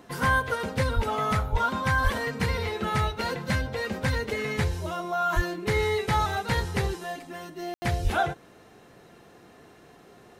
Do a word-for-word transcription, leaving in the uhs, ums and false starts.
خاطب دوا والله اني ما بدل بك بديل والله اني ما بدل بك بديل.